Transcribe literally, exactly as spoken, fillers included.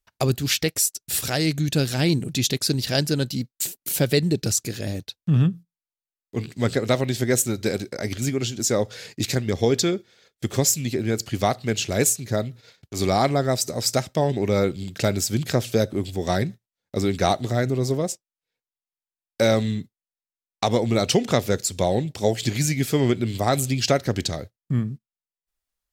aber du steckst freie Güter rein und die steckst du nicht rein, sondern die f- verwendet das Gerät. Mhm. Und man, kann, man darf auch nicht vergessen, der, der, ein riesiger Unterschied ist ja auch, ich kann mir heute für Kosten, die ich mir als Privatmensch leisten kann, eine Solaranlage aufs, aufs Dach bauen oder ein kleines Windkraftwerk irgendwo rein, also in den Garten rein oder sowas. Ähm, aber um ein Atomkraftwerk zu bauen, brauche ich eine riesige Firma mit einem wahnsinnigen Startkapital. Mhm.